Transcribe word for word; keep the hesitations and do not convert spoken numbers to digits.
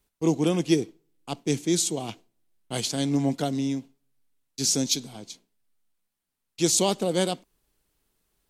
procurando o quê? Aperfeiçoar, para estar indo num caminho de santidade. Porque só através da